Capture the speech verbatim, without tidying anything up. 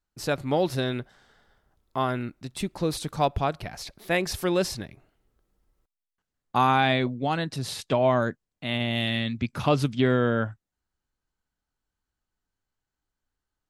Seth Moulton on the Too Close to Call podcast. Thanks for listening. I wanted to start, and because of your